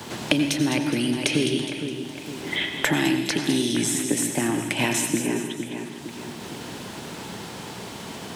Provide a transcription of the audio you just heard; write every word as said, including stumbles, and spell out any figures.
into my green tea, trying to ease this downcast mood.